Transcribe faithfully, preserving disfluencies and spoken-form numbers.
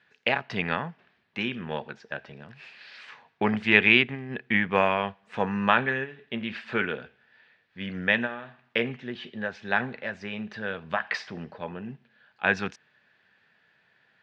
Ertinger, dem Moritz Ertinger. Und wir reden über vom Mangel in die Fülle, wie Männer endlich in das lang ersehnte Wachstum kommen, also